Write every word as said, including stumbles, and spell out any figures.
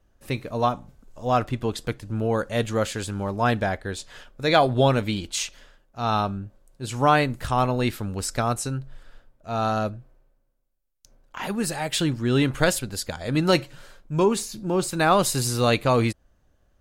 I think a lot a lot of people expected more edge rushers and more linebackers, but they got one of each. Um, there's Ryan Connolly from Wisconsin. Uh, I was actually really impressed with this guy. I mean, like most most analysis is like, oh, he's